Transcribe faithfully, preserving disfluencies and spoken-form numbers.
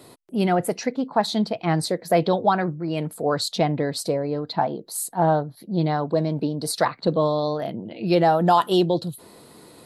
you know, it's a tricky question to answer because I don't want to reinforce gender stereotypes of, you know, women being distractible and, you know, not able to